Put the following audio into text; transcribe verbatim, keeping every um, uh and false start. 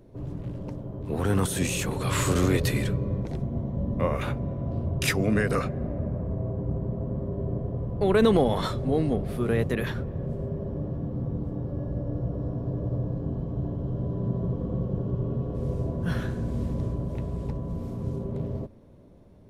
俺の水晶が震えている。ああ、共鳴だ。俺のもウォンウォン震えてる。